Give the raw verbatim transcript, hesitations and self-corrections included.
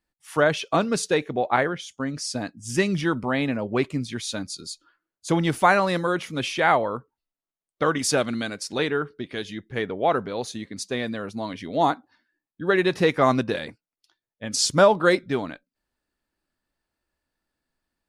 fresh, unmistakable Irish Spring scent zings your brain and awakens your senses. So when you finally emerge from the shower thirty-seven minutes later, because you pay the water bill so you can stay in there as long as you want, you're ready to take on the day and smell great doing it.